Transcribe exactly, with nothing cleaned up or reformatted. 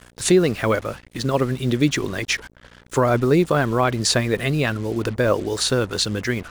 The feeling, however, is not of an individual nature, for I believe I am right in saying that any animal with a bell will serve as a madrina.